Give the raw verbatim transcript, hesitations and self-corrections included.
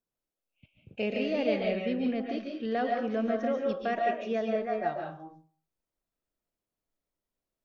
Herriaren erdigunetik lau kilometro ipar-ekialdera dago.